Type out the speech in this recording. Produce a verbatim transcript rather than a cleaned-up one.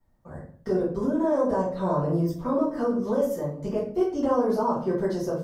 Go to Blue Nile dot com and use promo code LISTEN to get fifty dollars off your purchase of